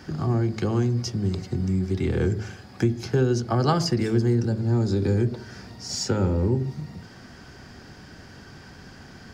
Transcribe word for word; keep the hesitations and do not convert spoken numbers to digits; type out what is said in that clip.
are going to make a new video because our last video was made eleven hours ago, so